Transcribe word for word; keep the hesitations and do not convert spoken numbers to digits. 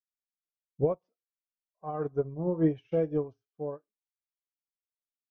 What are the movie schedules for